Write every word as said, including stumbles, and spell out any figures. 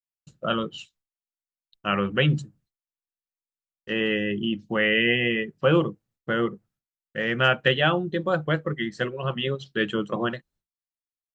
a los, a los veinte. Eh, y fue, fue duro, fue duro. Eh, me adapté ya un tiempo después porque hice algunos amigos, de hecho otros jóvenes